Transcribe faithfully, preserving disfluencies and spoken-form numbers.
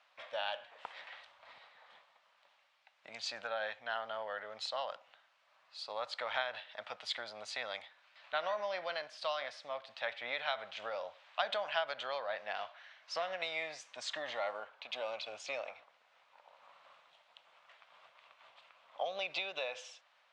With that, you can see that I now know where to install it. So let's go ahead and put the screws in the ceiling. Now normally when installing a smoke detector, you'd have a drill. I don't have a drill right now, so I'm going to use the screwdriver to drill into the ceiling. Only do this